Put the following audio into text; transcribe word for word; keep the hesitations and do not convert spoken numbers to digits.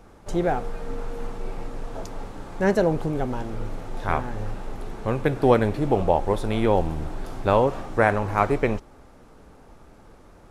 ที่แบบน่าจะลงทุนกับมันครับเพราะมันเป็นตัวหนึ่งที่บ่งบอกรสนิยมแล้วแบรนด์รองเท้าที่เป็น